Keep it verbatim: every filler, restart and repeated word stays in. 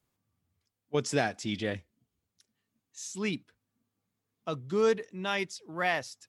What's that, T J? Sleep. A good night's rest.